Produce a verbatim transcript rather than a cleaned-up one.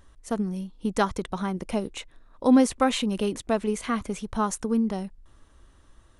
Suddenly, he darted behind the coach, almost brushing against Beverly's hat as he passed the window.